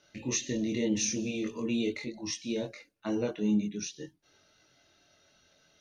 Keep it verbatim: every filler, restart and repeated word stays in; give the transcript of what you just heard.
ikusten diren zubi horiek guztiak aldatu egin dituzte.